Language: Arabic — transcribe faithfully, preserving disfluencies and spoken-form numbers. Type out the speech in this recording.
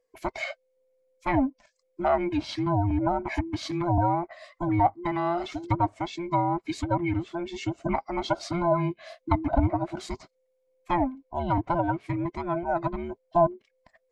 فتح فهمت. ما عنديش اللوي، ما بحبش اللوي، ولا انا شوف دابا فاش ندور في صغير فهمتي شوف لا انا شخص اللوي قبل كل حاجة فرصة فهم والله طلع الفيلم تمام وعجب النقاد.